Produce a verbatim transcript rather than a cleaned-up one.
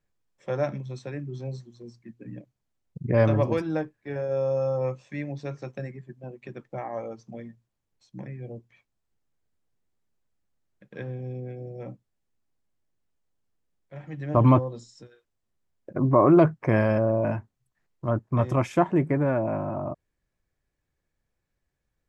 فلا مسلسلين لذاذ لذاذ جدا يعني. طب جامد يا اسطى. أقول لك، آه، في مسلسل تاني جه في دماغي كده بتاع اسمه إيه؟ اسمه إيه يا ربي؟ آه، راح من طب دماغي ما خالص. بقول لك آه، ما ما إيه؟ ترشح لي كده